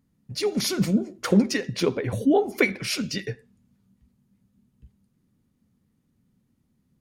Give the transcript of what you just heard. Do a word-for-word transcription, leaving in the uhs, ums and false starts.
救世主重建这被荒废的世界。